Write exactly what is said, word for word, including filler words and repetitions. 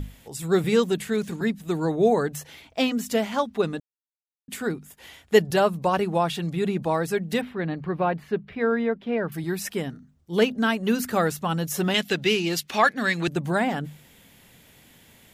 Reveal the Truth, Reap the Rewards aims to help women truth. The Dove body wash and beauty bars are different and provide superior care for your skin. Late night news correspondent Samantha Bee is partnering with the brand